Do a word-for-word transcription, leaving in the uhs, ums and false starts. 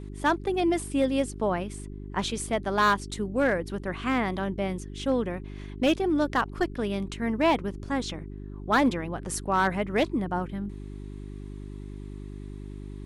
Something in Miss Celia's voice, as she said the last two words with her hand on Ben's shoulder, made him look up quickly and turn red with pleasure, wondering what the squire had written about him.